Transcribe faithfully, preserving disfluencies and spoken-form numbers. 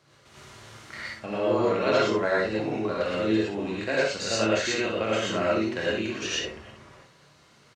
Elaborar l'horari de convocatòries públiques de selecció de personal interí docent.